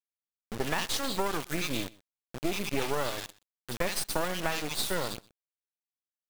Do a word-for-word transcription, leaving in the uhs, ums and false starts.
The National Board of Review, V V B Award, the Best Foreign Language Film.